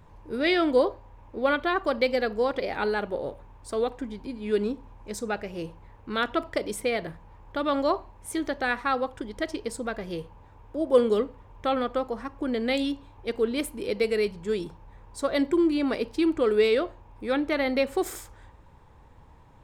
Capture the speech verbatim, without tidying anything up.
weyo ngo wonata ko degré goto e allarba o so waktuji ɗiɗi yoni e subaka he ma tob kadi seeɗa toba ngo siltata ha waktuji tati e subaka he ɓuuɓol ngol tolnoto ko hakkunde nayi e ko lesɗi e degré ji joyyi so en tunggima e cimtol weeyo yontere nde fof